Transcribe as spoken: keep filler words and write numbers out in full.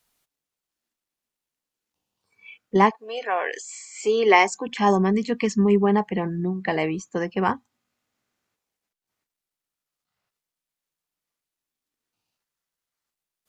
Black Mirror, sí, la he escuchado. Me han dicho que es muy buena, pero nunca la he visto. ¿De qué va?